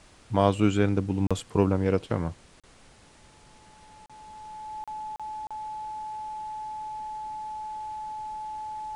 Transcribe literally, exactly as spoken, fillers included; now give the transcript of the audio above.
Mağaza üzerinde bulunması problem yaratıyor mu?